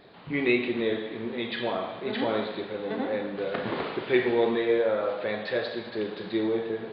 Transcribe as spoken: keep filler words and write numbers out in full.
unique in, their, in each one. Each mm-hmm. one is different, mm-hmm. and uh, the people on there are fantastic to, to deal with.